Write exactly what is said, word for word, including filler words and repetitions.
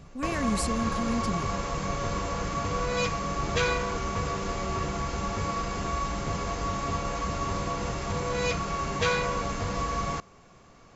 Why are you so unkind to me?